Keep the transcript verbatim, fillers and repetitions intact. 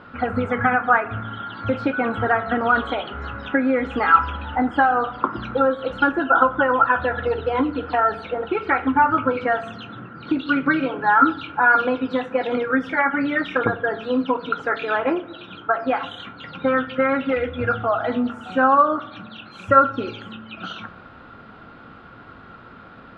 because these are kind of like the chickens that I've been wanting for years now. And so it was expensive, but hopefully I won't have to ever do it again, because in the future I can probably just keep rebreeding them. Um, maybe just get a new rooster every year so that the gene pool keeps circulating. But yes, they're very, very beautiful and so, so cute.